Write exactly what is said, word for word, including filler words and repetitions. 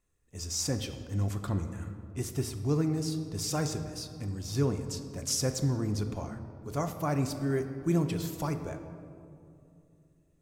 is essential in overcoming them. It's this willingness, decisiveness, and resilience that sets Marines apart. With our fighting spirit, we don't just fight back.